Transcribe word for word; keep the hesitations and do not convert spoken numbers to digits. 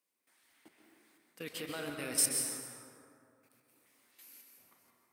또 이렇게 많은 데가 있습니다.